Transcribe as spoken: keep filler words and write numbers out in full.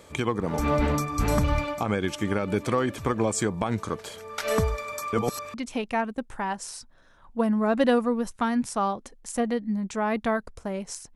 kilogramov. Američki grad Detroit proglasio bankrot. To take out of the press, when rub it over with fine salt, set it in a dry, dark place,